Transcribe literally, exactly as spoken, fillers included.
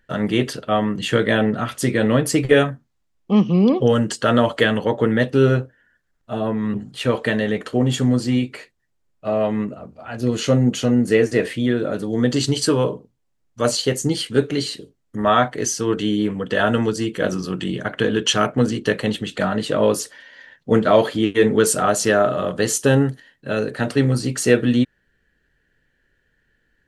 angeht. Ähm, ich höre gern achtziger, neunziger Mhm. und dann auch gern Rock und Metal. Ähm, ich höre auch gerne elektronische Musik. Ähm, also schon, schon sehr, sehr viel. Also womit ich nicht so, was ich jetzt nicht wirklich mag, ist so die moderne Musik, also so die aktuelle Chartmusik, da kenne ich mich gar nicht aus. Und auch hier in den U S A ist ja äh, Western, äh, Country-Musik sehr beliebt.